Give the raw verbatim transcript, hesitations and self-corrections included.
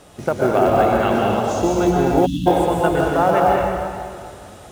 La privata inaugura un assunto un ruolo fondamentale